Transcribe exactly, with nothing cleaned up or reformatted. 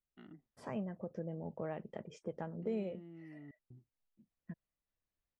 うん。些細なことでも怒られたりしてたのうで、ん。